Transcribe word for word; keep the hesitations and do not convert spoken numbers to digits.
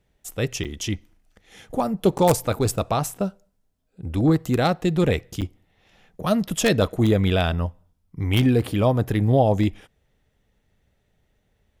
Pasta e ceci. Quanto costa questa pasta? Due tirate d'orecchi. Quanto c'è da qui a Milano? Mille chilometri nuovi.